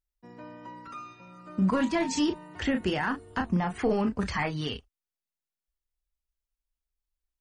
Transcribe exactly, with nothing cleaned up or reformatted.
गुर्जर जी, कृपया अपना फोन उठाइए।